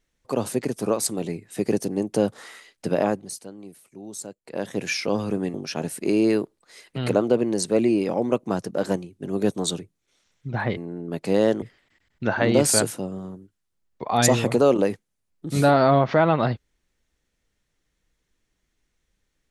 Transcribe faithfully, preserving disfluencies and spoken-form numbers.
بكره فكرة الرأسمالية، فكرة ان انت تبقى قاعد مستني فلوسك اخر الشهر من مش عارف ايه. امم. الكلام ده بالنسبة لي عمرك ما هتبقى غني من وجهة نظري، ده حقيقي. من مكان. ده حقيقي بس فعلا. ف صح ايوه. كده ولا ايه؟ ده هو فعلا ايوه.